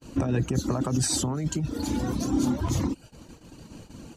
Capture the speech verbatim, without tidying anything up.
Tá, daqui é a placa do Sonic.